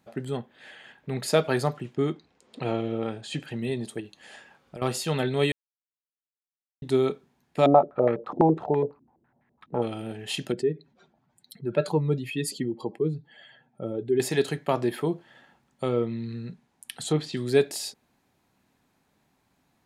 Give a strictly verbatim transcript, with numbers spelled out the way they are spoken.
plus besoin. Donc ça, par exemple, il peut euh, supprimer et nettoyer. Alors ici, on a le noyau de pas euh, trop trop euh, chipoter, de pas trop modifier ce qu'il vous propose, euh, de laisser les trucs par défaut, euh, sauf si vous êtes